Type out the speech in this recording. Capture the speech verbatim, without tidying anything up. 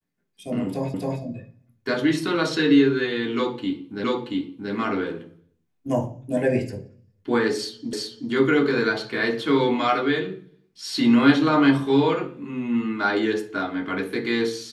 O sea, me gusta, Mm. bast- bastante. ¿Te has visto la serie de Loki, de Loki, de Marvel? No, no lo he visto. Pues pues, yo creo que de las que ha hecho Marvel, si no es la mejor, mm, ahí está. Me parece que es